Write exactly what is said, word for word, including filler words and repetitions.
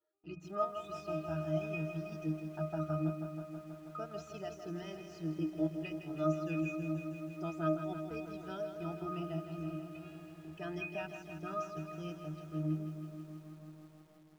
Les dimanches sont pareils, vides, apparemment, comme si la semaine se décomplait en un seul jour, dans un grand fait divin qui embaumait la vie, qu'un écart soudain se créait entre nous.